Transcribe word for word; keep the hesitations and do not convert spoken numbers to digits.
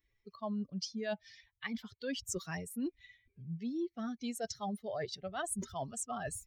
bekommen und hier einfach durchzureisen. Wie war dieser Traum für euch? Oder war es ein Traum? Was war es?